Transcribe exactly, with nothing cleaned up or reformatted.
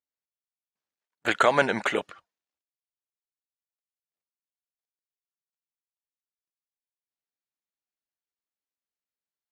Willkommen im Club.